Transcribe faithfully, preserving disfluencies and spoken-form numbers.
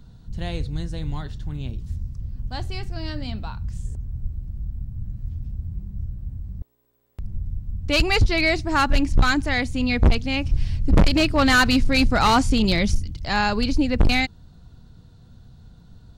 Today is Wednesday, March twenty-eighth. Let's see what's going on in the inbox. Thank Miz Jiggers for helping sponsor our senior picnic. The picnic will now be free for all seniors. Uh, we just need the parents.